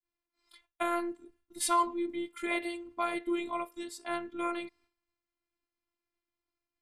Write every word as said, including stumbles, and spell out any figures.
And the sound we'll be creating by doing all of this and learning